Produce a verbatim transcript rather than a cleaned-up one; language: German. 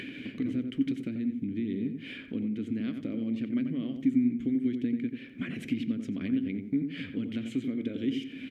Und deshalb tut das da hinten weh und das nervt aber. Und ich habe manchmal auch diesen Punkt, wo ich denke, Mann, jetzt gehe ich mal zum Einrenken und lass das mal wieder richten.